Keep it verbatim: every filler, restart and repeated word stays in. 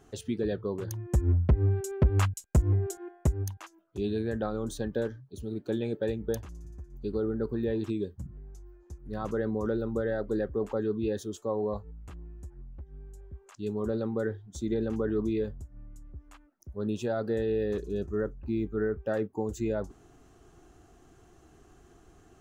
HP का laptop है। ये देखते हैं डाउनलोड सेंटर, इसमें क्लिक कर लेंगे पेयरिंग पे, एक और विंडो खुल जाएगी। ठीक है, यहाँ पर है मॉडल नंबर है आपके लैपटॉप का जो भी है उसका होगा, ये मॉडल नंबर, सीरियल नंबर जो भी है वो नीचे आके ये प्रोडक्ट की प्रोडक्ट टाइप कौन सी है आप